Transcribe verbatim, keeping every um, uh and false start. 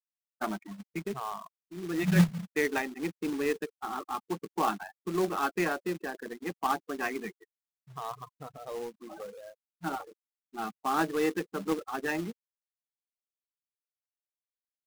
मतलब ठीक है। हाँ तीन बजे का डेडलाइन देंगे, तीन बजे तक आ, आपको सबको आना है, तो लोग आते आते क्या करेंगे पाँच बजा ही देंगे। हाँ हाँ वो भी है। हाँ हाँ पाँच बजे तक सब लोग आ जाएंगे।